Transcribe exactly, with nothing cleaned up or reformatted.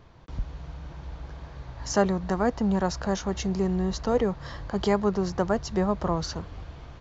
салют давай ты мне расскажешь очень длинную историю как я буду задавать тебе вопросы